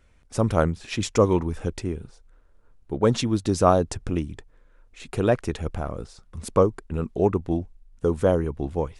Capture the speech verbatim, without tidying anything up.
Sometimes she struggled with her tears, but when she was desired to plead, she collected her powers and spoke in an audible, though variable voice.